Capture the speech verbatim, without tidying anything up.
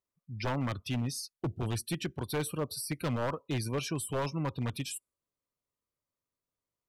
Джон Мартинис оповести, че процесорът Сикамор е извършил сложно математическо